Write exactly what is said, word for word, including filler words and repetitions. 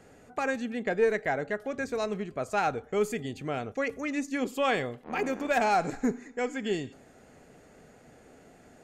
Parando de brincadeira, cara, o que aconteceu lá no vídeo passado foi o seguinte, mano. Foi o início de um sonho, mas deu tudo errado. É o seguinte.